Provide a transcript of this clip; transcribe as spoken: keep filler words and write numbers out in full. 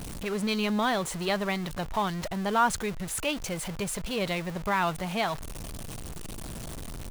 It was nearly a mile to the other end of the pond, and the last group of skaters had disappeared over the brow of the hill.